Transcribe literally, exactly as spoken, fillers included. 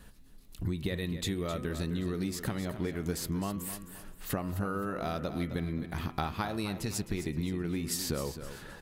We get into, uh, there's a new release coming up later this month from her uh, that we've been a highly anticipated new release. So